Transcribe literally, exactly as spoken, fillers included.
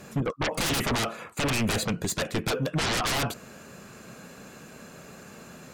not from a from an investment perspective, but no, I